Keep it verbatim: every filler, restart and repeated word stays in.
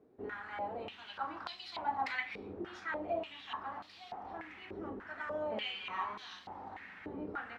นานแล้วเลยค่ะก็ไม่ค่อยมีใครมาทำอะไรดิฉันเองนะคะก็แค่ทำที่พักก็ได้เลยค่ะให้คนได้